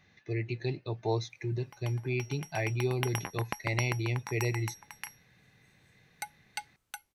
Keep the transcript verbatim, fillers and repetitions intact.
Politically opposed to the competing ideology of Canadian federalism.